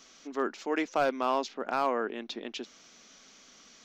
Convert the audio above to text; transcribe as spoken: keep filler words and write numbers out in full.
Convert forty-five miles per hour into inches.